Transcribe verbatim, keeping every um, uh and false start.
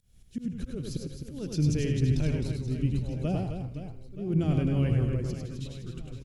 You could have said Phillinson's age entitles to be called that. It would not annoy her by saying